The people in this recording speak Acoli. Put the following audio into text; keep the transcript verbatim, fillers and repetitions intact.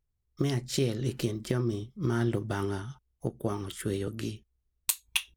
me acel i kin jami ma lubanga okwongo cweyogi.